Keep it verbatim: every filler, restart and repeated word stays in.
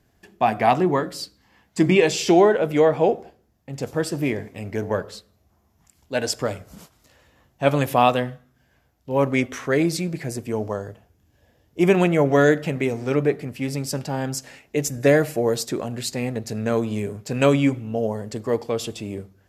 by godly works, to be assured of your hope, and to persevere in good works. Let us pray. Heavenly Father, Lord, we praise you because of your word. Even when your word can be a little bit confusing sometimes, it's there for us to understand and to know you, to know you more and to grow closer to you.